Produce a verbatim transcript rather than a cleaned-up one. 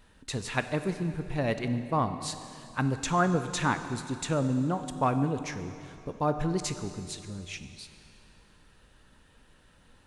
had everything prepared in advance, and the time of attack was determined not by military but by political considerations.